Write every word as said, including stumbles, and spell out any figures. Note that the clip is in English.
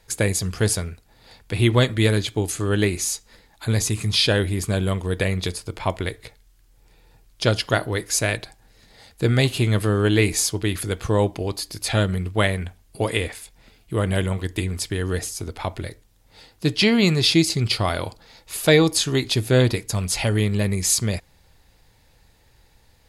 stays in prison, but he won't be eligible for release unless he can show he is no longer a danger to the public. Judge Gratwick said, "The making of a release will be for the parole board to determine when or if you are no longer deemed to be a risk to the public." The jury in the shooting trial failed to reach a verdict on Terry and Lenny Smith.